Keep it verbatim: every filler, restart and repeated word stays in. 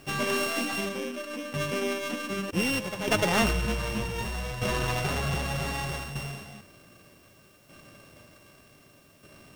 いい戦いだったな。